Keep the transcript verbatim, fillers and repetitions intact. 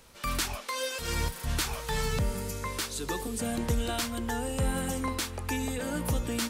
Rồi bầu không gian tình lang ở nơi anh, ký ức vô tình